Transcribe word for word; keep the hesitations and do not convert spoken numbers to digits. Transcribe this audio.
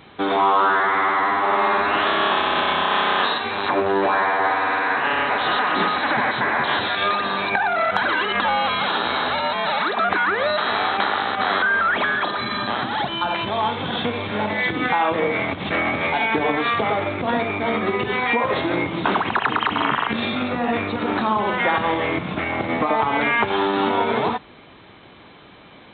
I don't start fighting on the fortune. Easier to calm down, but I'm